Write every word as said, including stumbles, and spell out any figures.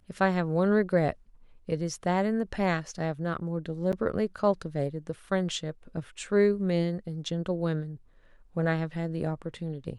If I have one regret, it is that in the past I have not more deliberately cultivated the friendship of true men and gentle women when I have had the opportunity.